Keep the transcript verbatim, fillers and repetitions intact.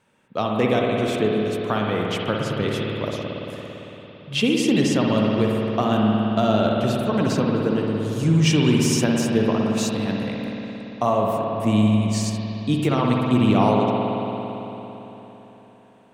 Um, they got interested in this prime age participation question. Jason is someone with an, uh, Joseph Furman is someone with an unusually sensitive understanding of these economic ideology